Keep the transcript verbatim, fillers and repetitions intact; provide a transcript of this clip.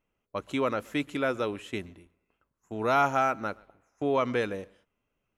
wakiwa na fikira za ushindi, furaha na kufua mbele